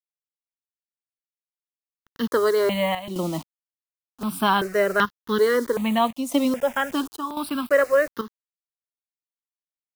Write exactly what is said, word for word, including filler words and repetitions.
Esto podría venir el lunes. O sea, de verdad, podría haber terminado quince minutos antes del show si no fuera por esto.